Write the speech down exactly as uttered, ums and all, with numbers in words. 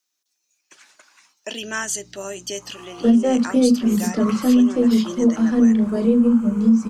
Rimase poi dietro le linee austro-ungariche fino alla fine della guerra.